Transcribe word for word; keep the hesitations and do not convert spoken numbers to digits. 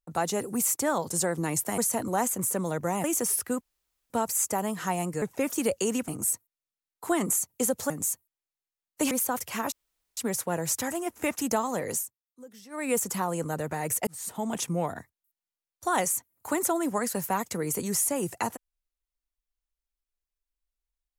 budget, we still deserve nice things. Percent less than similar brands. Place a scoop up stunning high-end goods for fifty to eighty things. Quince is a place. The very soft cashmere sweater starting at fifty dollars. Luxurious Italian leather bags and so much more. Plus, Quince only works with factories that use safe, ethical